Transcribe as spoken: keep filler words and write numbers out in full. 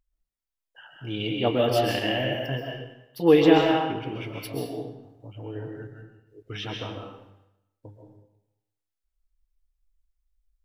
你要不要起来再做一下？有什么什么错误？我说我是我不是下班了。